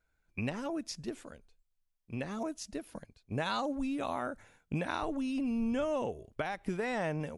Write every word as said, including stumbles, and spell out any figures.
Now it's different. Now it's different. Now we are, now we know. Back then,